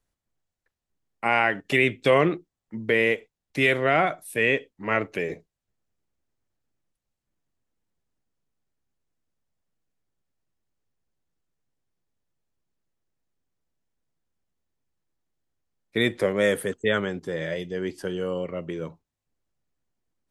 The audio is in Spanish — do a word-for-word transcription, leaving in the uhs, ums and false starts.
A, Krypton. B, Tierra. C, Marte. Krypton, B, efectivamente. Ahí te he visto yo rápido.